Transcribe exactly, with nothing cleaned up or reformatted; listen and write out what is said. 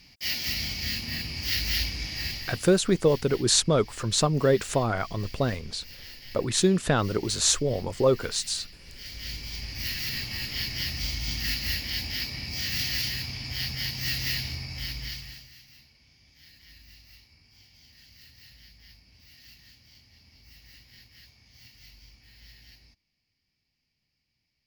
At first we thought that it was smoke from some great fire on the plains, but we soon found that it was a swarm of locusts.